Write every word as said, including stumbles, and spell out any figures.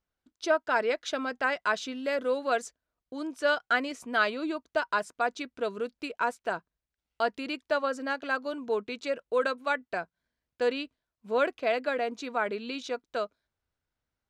उच्च कार्यक्षमताय आशिल्ले रोवर्स उंच आनी स्नायुयुक्त आसपाची प्रवृत्ती आसता, अतिरिक्त वजनाक लागून बोटीचेर ओडप वाडटा, तरी व्हड खेळगड्यांची वाडिल्ली शक्त